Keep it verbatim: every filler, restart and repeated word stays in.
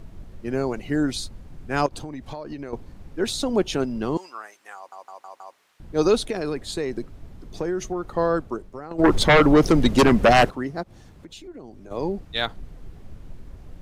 you know, and here's now Tony Pollard. You know, there's so much unknown right now. You know, those guys, like say, the, the players work hard. Britt Brown works hard with them to get them back rehab, but you don't know. Yeah.